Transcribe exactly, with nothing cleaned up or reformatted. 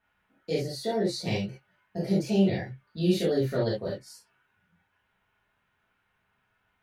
is a storage tank, a container, usually for liquids.